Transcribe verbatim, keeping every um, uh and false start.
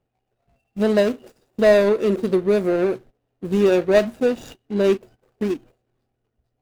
The lakes flow into the river via Redfish Lake Creek.